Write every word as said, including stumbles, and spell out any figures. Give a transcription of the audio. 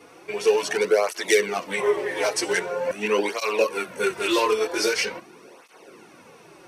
It was always going to be after game that we, we had to win. You know, we had a lot of, a, a lot of the possession.